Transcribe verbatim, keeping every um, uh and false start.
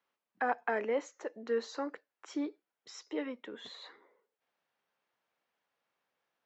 À à l'est de Sancti Spíritus.